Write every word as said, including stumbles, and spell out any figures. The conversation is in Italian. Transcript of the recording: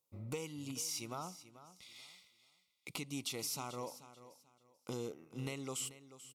bellissima che dice: sarò eh, nello